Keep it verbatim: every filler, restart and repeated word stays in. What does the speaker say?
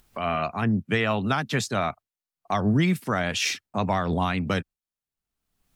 uh, unveiled not just a, a refresh of our line, but